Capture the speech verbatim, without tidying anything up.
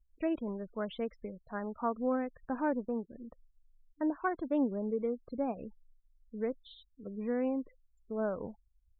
Drayton before Shakespeare's time called Warwick the heart of England. And the heart of England it is today, rich, luxuriant, slow,